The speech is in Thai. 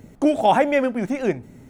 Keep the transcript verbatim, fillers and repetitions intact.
กูขอให้เมียมึงไปอยู่ที่อื่น